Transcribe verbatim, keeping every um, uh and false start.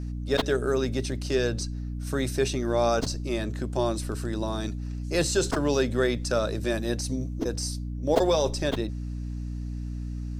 Get there early, get your kids free fishing rods and coupons for free line. It's just a really great uh, event. It's, it's more well attended.